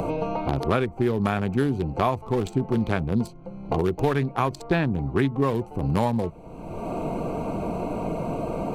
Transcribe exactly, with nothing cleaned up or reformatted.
Athletic field managers and golf course superintendents are reporting outstanding regrowth from normal